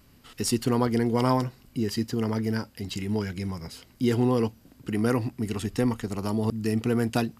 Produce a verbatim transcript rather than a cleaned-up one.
Existe una máquina en Guanábana y existe una máquina en Chirimoya, aquí en Matanzas. Y es uno de los primeros microsistemas que tratamos de implementar